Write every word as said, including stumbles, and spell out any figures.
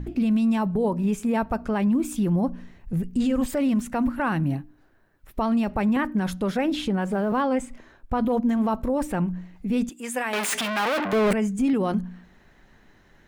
ли меня Бог, если я поклонюсь Ему в Иерусалимском храме? Вполне понятно, что женщина задавалась подобным вопросом, ведь израильский народ был разделен